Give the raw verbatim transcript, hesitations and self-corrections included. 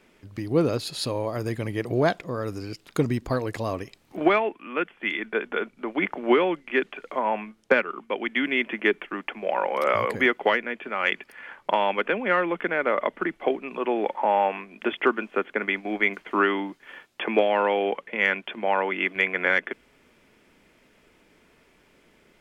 be with us. So are they going to get wet, or are they just going to be partly cloudy? Well, let's see. The, the, the week will get um, better, but we do need to get through tomorrow. Uh, okay. It'll be a quiet night tonight. Um, but then we are looking at a, a pretty potent little um, disturbance that's going to be moving through tomorrow and tomorrow evening, and then it could